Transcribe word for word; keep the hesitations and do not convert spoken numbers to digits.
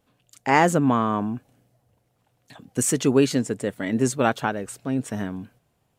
as a mom, the situations are different. And this is what I try to explain to him.